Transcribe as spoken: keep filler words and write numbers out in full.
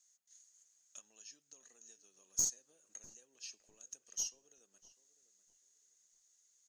Amb l'ajut del ratllador de la ceba, ratlleu la xocolata per sobre de manera